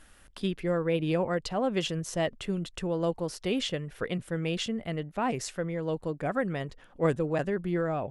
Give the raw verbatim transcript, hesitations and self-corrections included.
Keep your radio or television set tuned to a local station for information and advice from your local government or the Weather Bureau.